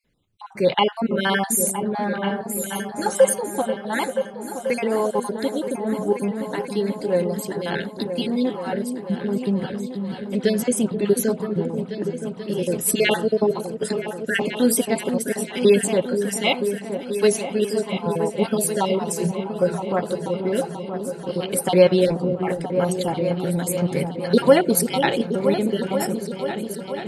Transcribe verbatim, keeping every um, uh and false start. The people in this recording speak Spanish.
que algo más, más, no sé si informal, pero tuvo como un boom aquí dentro de la ciudad y tiene lugares muy lindos. Entonces, incluso como eh, si algo, o sea, para que tú sigas con esta experiencia de conocer, pues incluso como un hostal con un cuarto propio, eh, estaría bien como para que puedas traer más gente. Lo voy a buscar y lo voy a enviar.